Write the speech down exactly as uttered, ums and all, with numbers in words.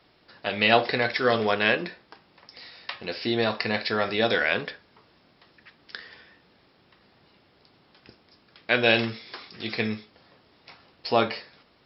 a male connector on one end and a female connector on the other end. And then you can plug